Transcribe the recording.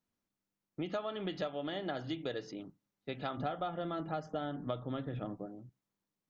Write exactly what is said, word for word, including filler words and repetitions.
می‌توانیم به جوامع نزدیک برسیم که کمتر بهره‌مند هستند و کمکشان کنیم